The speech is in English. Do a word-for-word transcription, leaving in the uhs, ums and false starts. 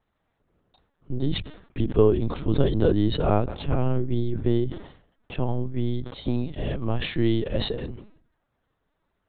These people included in the list are Chai Yee Wei, Chong Tze Chien and Masuri S N.